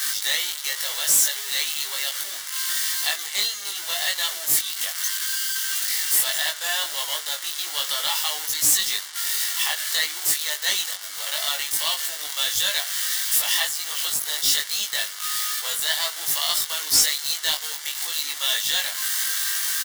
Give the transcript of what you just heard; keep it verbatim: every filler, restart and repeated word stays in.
رجليه يتوسل إليه ويقول: أمهلني وأنا أوفيك. فأبى ومضى به وطرحه في السجن حتى يوفي دينه. ورأى رفاقه ما جرى فحزنوا حزنا شديدا، وذهبوا فأخبروا سيدهم بكل ما جرى.